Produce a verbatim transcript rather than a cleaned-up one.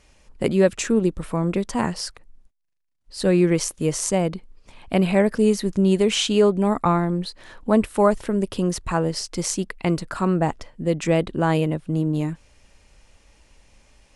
that you have truly performed your task. So Eurystheus said, and Heracles, with neither shield nor arms, went forth from the king's palace to seek and to combat the dread lion of Nemea.